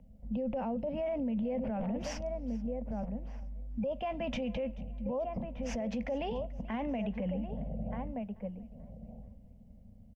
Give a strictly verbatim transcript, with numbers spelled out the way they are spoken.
Due to outer ear and mid ear problems, they can be treated both surgically and medically.